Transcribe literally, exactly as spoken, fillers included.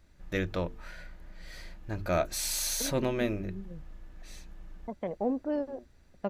てると、なんかその面で、確かに音符が